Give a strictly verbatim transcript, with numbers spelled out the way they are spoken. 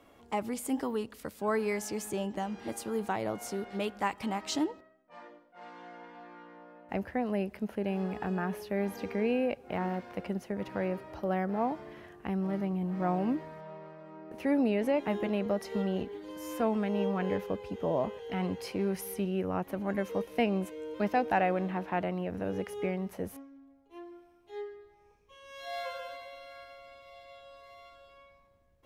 Every single week for four years you're seeing them. It's really vital to make that connection. I'm currently completing a master's degree at the Conservatory of Palermo. I'm living in Rome. Through music, I've been able to meet so many wonderful people and to see lots of wonderful things. Without that, I wouldn't have had any of those experiences.